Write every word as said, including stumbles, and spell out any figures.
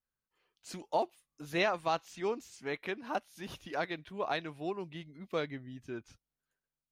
Zu Observationszwecken hat sich die Agentur eine Wohnung gegenüber gemietet.